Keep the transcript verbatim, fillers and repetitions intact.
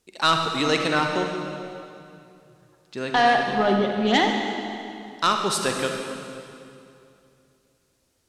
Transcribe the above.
Apple. You like an apple? Do you like? Uh, an apple? Well, yeah. Apple sticker.